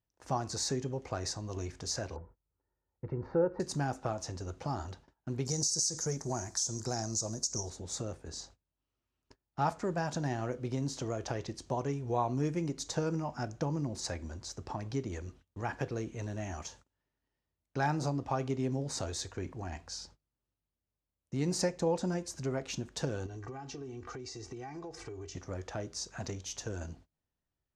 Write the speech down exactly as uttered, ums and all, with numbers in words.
finds a suitable place on the leaf to settle. It inserts its mouthparts into the plant and begins to secrete wax from glands on its dorsal surface. After about an hour it begins to rotate its body while moving its terminal abdominal segments, the pygidium, rapidly in and out. Glands on the pygidium also secrete wax. The insect alternates the direction of turn and gradually increases the angle through which it rotates at each turn.